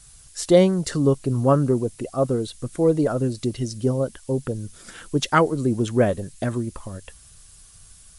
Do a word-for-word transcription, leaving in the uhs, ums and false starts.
staying to look and wonder with the others before the others did his gillet open, which outwardly was red in every part.